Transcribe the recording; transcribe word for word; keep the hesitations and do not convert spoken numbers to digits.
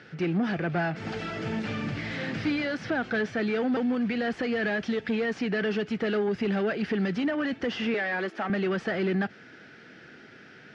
المهربة. في صفاقس اليوم يوم بلا سيارات لقياس درجة تلوث الهواء في المدينة وللتشجيع على استعمال وسائل النقل